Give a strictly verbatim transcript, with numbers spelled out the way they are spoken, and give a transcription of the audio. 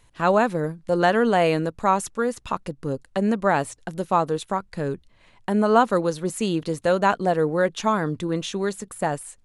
However, the letter lay in the prosperous pocketbook in the breast of the father's frock coat, and the lover was received as though that letter were a charm to ensure success.